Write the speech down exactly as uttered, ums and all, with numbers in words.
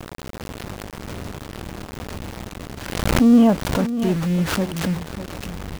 Нет, спасибо, не хочу.